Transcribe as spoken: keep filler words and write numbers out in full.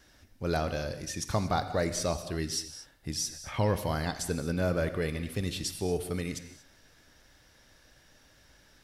Well, Lauda, it's his comeback race after his his horrifying accident at the Nürburgring, and he finishes fourth. I mean, it's